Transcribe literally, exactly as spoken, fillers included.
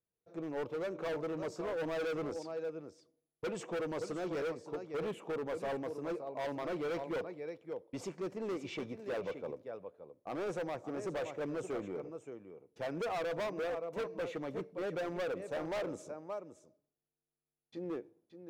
hakkının ortadan kaldırılmasını onayladınız. onayladınız. Polis korumasına polis gerek korumasına gerek, polis koruması polis almasına koruması almana gerek yok. gerek yok. Bisikletinle işe git gel bakalım. Git, gel bakalım. Anayasa Mahkemesi Anayasa Başkanı'na Mahkemesi söylüyorum. söylüyorum. Kendi arabamla tek başıma gitmeye ben varım. Sen var mısın? Sen var mısın? Şimdi şimdi